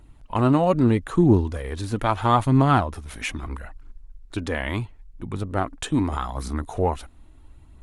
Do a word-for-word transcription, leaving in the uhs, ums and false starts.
On an ordinary cool day it is about half a mile to the fishmonger. Today it was about two miles and a quarter.